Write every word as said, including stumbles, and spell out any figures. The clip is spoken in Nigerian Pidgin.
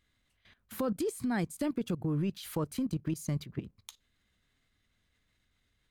For dis night, temperature go reach fourteen degrees centigrade.